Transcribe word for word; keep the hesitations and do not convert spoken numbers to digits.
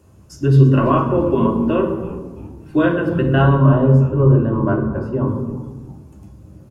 De su trabajo como actor, fue respetado maestro de la embarcación.